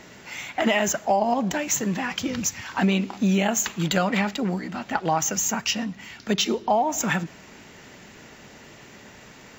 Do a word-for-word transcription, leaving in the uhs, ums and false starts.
And as all Dyson vacuums, I mean, yes, you don't have to worry about that loss of suction, but you also have